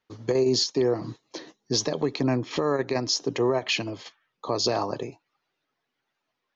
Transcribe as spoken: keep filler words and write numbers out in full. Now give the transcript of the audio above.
of Bayes' theorem is that we can infer against the direction of causality.